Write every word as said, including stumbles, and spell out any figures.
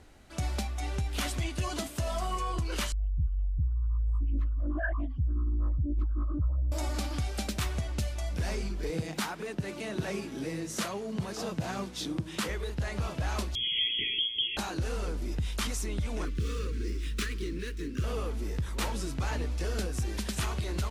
Kiss me through the phone. Baby, I've been thinking lately so much about you, everything about you. I love it, kissing you in public, thinking nothing of it. Roses by the dozen, talking.